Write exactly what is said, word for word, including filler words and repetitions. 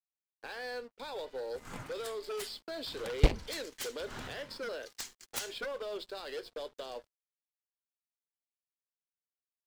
And powerful for those especially intimate. Excellent. I'm sure those targets felt the